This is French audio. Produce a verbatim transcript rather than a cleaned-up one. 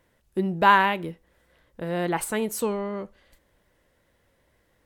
une bague, euh, la ceinture.